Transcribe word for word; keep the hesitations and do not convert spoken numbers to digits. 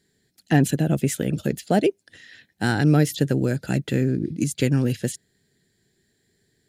And so that obviously includes flooding. Uh, and most of the work I do is generally for